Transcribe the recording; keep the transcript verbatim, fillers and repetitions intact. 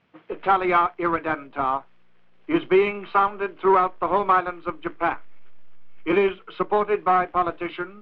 Italia Irredenta, is being sounded throughout the home islands of Japan. It is supported by politicians,